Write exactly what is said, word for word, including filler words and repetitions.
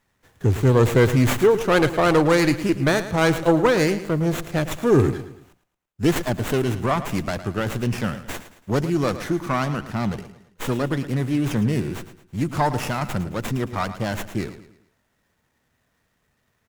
Consuelo says he's still trying to find a way to keep magpies away from his cat's food. This episode is brought to you by Progressive Insurance. Whether you love true crime or comedy, celebrity interviews or news, you call the shots on what's in your podcast queue.